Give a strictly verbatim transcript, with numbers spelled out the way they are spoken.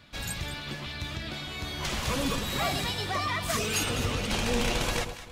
頼んだ。